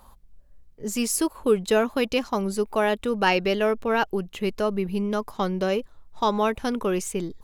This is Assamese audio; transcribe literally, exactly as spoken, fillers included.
যীচুক সূৰ্য্যৰ সৈতে সংযোগ কৰাটো বাইবেলৰ পৰা উদ্ধৃত বিভিন্ন খণ্ডই সমৰ্থন কৰিছিল।